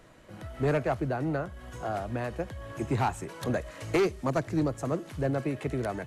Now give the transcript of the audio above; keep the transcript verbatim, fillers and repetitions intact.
මේ රටේ අපි දන්න මෑත ඉතිහාසය. හොඳයි. ඒ මතක් කිරීමත් සමග දැන් අපි කෙටි විරාමයක්